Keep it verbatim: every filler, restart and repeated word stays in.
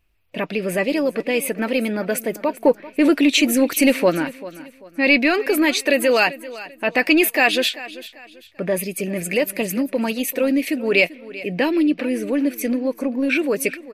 Торопливо заверила, пытаясь одновременно достать папку и выключить звук телефона. «Ребенка, значит, родила? А так и не скажешь». Подозрительный взгляд скользнул по моей стройной фигуре, и дама непроизвольно втянула круглый животик,